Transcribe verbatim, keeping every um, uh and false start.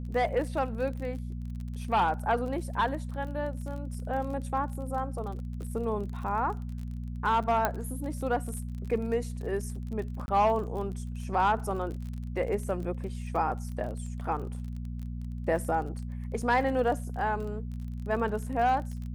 der ist schon wirklich schwarz. Also nicht alle Strände sind äh, mit schwarzem Sand, sondern es sind nur ein paar. Aber es ist nicht so, dass es gemischt ist mit braun und schwarz, sondern der ist dann wirklich schwarz, der Strand, der Sand. Ich meine nur, dass, ähm, wenn man das hört,